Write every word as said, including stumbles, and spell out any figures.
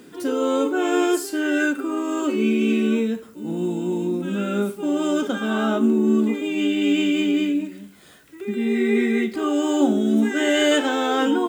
de me secourir ou me faudra mourir. Plutôt on verra l'eau